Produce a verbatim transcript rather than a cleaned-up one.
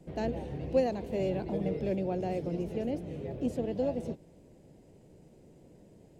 puedan acceder a un empleo en igualdad de condiciones y sobre todo que se